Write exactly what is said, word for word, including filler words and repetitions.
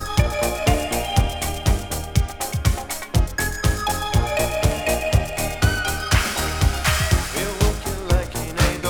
We're walking like in a